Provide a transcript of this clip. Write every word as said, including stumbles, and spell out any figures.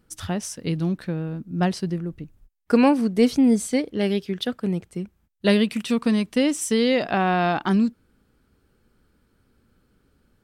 stress et donc euh, mal se développer. Comment vous définissez l'agriculture connectée ? L'agriculture connectée, c'est euh, un outil